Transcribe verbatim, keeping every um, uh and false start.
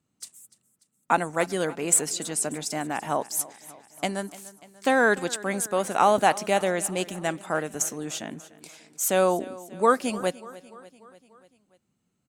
on a regular basis to just understand that helps. And then third, which brings both of all of that together, is making them part of the solution. So working with